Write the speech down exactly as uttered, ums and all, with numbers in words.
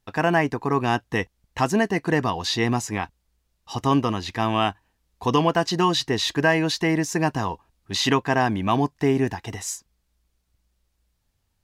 わからないところがあって尋ねてくれば教えますが、ほとんどの時間は子どもたち同士で宿題をしている姿を後ろから見守っているだけです。